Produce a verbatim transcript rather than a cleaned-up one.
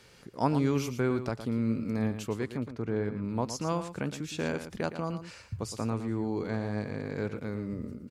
On już był takim człowiekiem, który mocno wkręcił się w triatlon, postanowił